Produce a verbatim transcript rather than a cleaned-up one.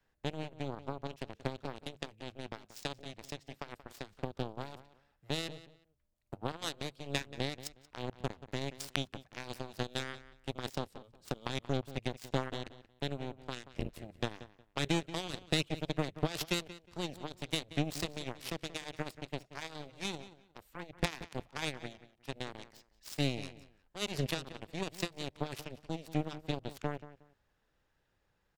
Then we do a whole bunch of the cocoa. I think that gives me about seventy to sixty-five percent cocoa left. Then, while I'm making that mix, I would put a big scoop of azoles in there, give myself some, some microbes to get started, then we'll plant into that. My dude Mullen, thank you for the great question. Please, once again, do send me your shipping address because I owe you a free pack of Irie Genetics seeds. Ladies and gentlemen, if you have sent me a question, please do not feel discouraged.